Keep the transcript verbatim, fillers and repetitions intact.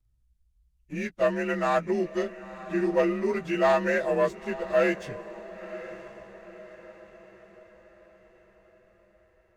ई तमिलनाडुक तिरुवल्लुर जिला में अवस्थित अछि।